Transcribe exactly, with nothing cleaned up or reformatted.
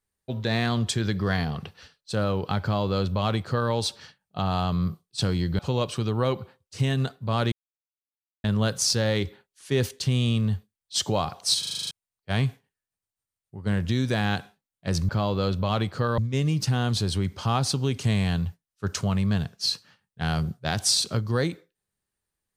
down to the ground. So I call those body curls. Um, so you're going to pull ups with a rope, ten body, and let's say fifteen squats. Okay. We're going to do that as we call those body curls many times as we possibly can for twenty minutes. Now that's a great